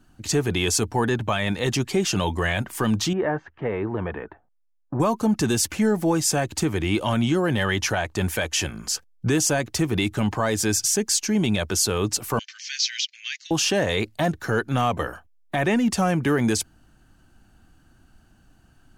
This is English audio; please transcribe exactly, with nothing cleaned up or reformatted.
Activity is supported by an educational grant from G S K Limited. Welcome to this Pure Voice activity on urinary tract infections. This activity comprises six streaming episodes from Professors Michael Shea and Kurt Nauber. At any time during this